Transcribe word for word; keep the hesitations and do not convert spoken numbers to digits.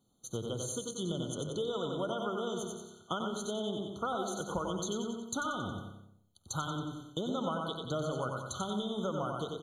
So that's sixty minutes, a daily, whatever it is, understanding price according to time. Time in the market doesn't work. Timing the market